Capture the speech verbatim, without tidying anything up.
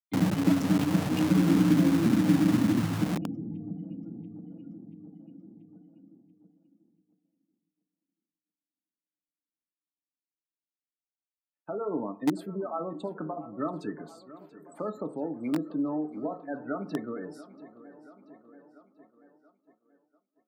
Hello everyone, in this video I will talk about drum tickers. First of all, we need to know what a drum ticker is.